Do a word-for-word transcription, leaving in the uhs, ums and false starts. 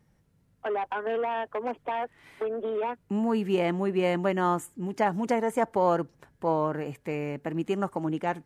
Hola Pamela, ¿cómo estás? Buen día. Muy bien, muy bien. Bueno, muchas muchas gracias por por este permitirnos comunicar